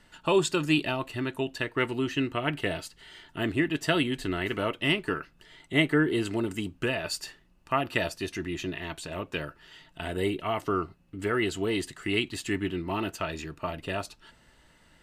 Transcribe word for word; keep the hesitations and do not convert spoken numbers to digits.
host of the Alchemical Tech Revolution podcast. I'm here to tell you tonight about Anchor. Anchor is one of the best podcast distribution apps out there. Uh, they offer various ways to create, distribute, and monetize your podcast.